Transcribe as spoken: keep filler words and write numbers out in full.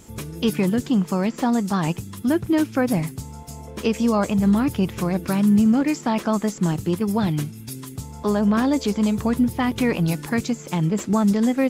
If you're looking for a solid bike, look no further. If you are in the market for a brand new motorcycle, this might be the one. Low mileage is an important factor in your purchase, and this one delivers